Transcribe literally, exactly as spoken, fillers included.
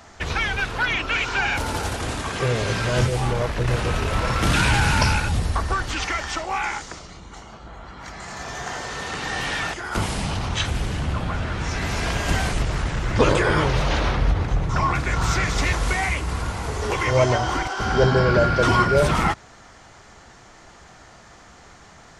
Our bridge just got shellacked! Look out! Don't let that sis hit me! We'll be Wala. Ganda na lang talaga.